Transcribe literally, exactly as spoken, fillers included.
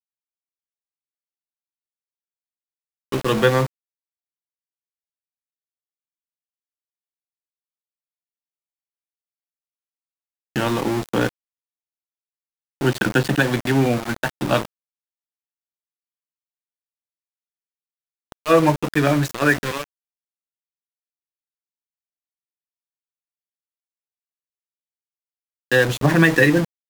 ربنا يلا قول سؤال. انت شكلك بتجيبه من تحت الارض. اه منطقي بقى، مش سؤال الجغرافيا. مش بحر ميت تقريبا.